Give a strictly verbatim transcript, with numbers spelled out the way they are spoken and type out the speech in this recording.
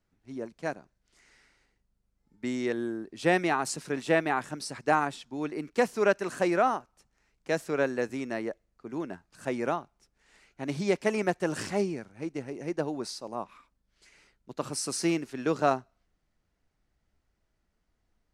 هي الكرم. بالجامعة سفر الجامعة خمسة أحد عشر بيقول إن كثرت الخيرات كثر الذين يأكلون الخيرات. يعني هي كلمة الخير، هيدا هيدا هو الصلاح. متخصصين في اللغة